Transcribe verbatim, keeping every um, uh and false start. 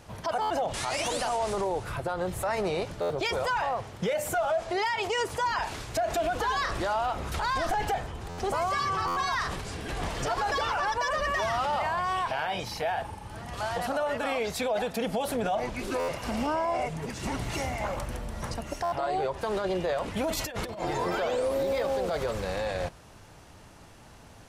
핫성 사원으로 가자는 사인이 떨어졌고요. Yes sir. Yes sir. Bloody do sir. 자, 저 먼저. 야. 도살자. 도살자 잡아. 잡았다. 잡았다. 잡았다. 나이스 샷. 상대방들이 지금 완전 들이부었습니다. 정말. 나 이거 역전각인데요? 이거 진짜 역전각이에요. 진짜 이게 역전각이었네.